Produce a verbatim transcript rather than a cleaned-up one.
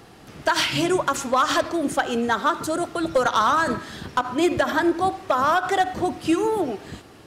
ताहिरु अफवाहकुम फ़इन्नहा तुरुकुल कुरान, अपने दहन को पाक रखो। क्यों?